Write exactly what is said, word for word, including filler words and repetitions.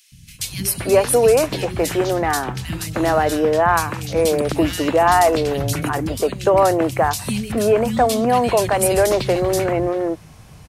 Y a su vez este, tiene una, una variedad eh, cultural, arquitectónica, y en esta unión con Canelones en un, en un